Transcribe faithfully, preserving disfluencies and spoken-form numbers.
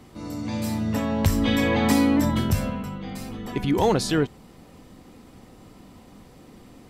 If you own a Cirrus